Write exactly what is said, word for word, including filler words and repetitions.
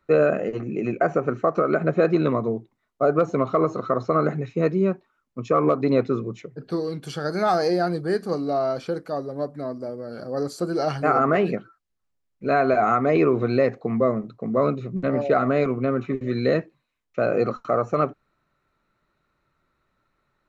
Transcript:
للاسف الفتره اللي احنا فيها دي اللي مضغوط، لغايه بس ما نخلص الخرسانه اللي احنا فيها ديت، وان شاء الله الدنيا تظبط شويه. انتوا انتوا شغالين على ايه يعني؟ بيت ولا شركة ولا مبنى ولا ولا استاد الاهلي لا ولا ايه؟ عماير، لا لا عماير وفيلات، كومباوند كومباوند بنعمل فيه اه. عماير وبنعمل فيه فيلات. فالخرسانه